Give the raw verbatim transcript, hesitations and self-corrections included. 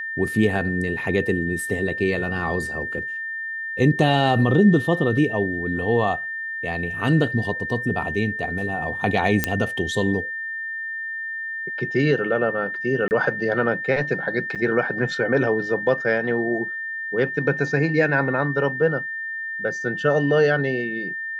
وفيها من الحاجات الاستهلاكيه اللي انا عاوزها وكده. انت مريت بالفتره دي، او اللي هو يعني عندك مخططات لبعدين تعملها، او حاجه عايز هدف توصل له؟ كتير. لا لا، ما كتير الواحد يعني، انا كاتب حاجات كتير الواحد نفسه يعملها ويظبطها يعني و... وهي بتبقى تساهيل يعني من عند ربنا. بس ان شاء الله يعني